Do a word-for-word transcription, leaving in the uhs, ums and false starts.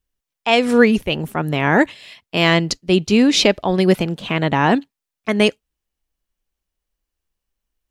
everything from there. And they do ship only within Canada. And they